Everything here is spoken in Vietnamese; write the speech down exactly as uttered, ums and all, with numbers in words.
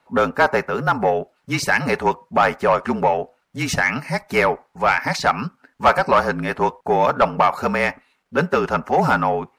đờn ca tài tử Nam Bộ, di sản nghệ thuật bài chòi Trung Bộ, di sản hát chèo và hát sẩm và các loại hình nghệ thuật của đồng bào Khmer đến từ thành phố Hà Nội